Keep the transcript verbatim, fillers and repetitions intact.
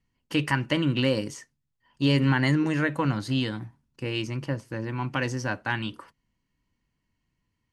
que canta en inglés. Y el man es muy reconocido, que dicen que hasta ese man parece satánico.